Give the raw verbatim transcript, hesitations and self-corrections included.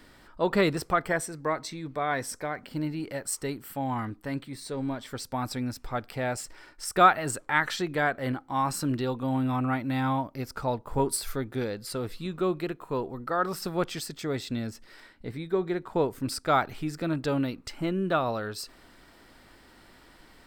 Okay, this podcast is brought to you by Scott Kennedy at State Farm. Thank you so much for sponsoring this podcast. Scott has actually got an awesome deal going on right now. It's called Quotes for Good. So if you go get a quote, regardless of what your situation is, if you go get a quote from Scott, he's going to donate ten dollars